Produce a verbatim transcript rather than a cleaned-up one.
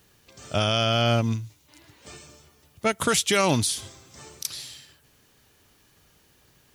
Um, about Chris Jones.